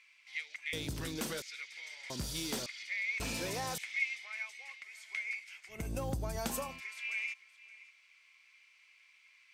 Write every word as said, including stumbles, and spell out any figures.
Yo, hey, bring the rest of the bomb, yeah. Hey, they ask me why I walk this way, wanna know why I talk this way.